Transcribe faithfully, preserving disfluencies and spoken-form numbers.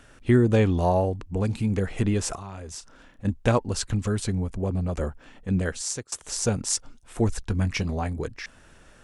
Here they lolled, blinking their hideous eyes, and doubtless conversing with one another in their sixth sense, fourth dimension language.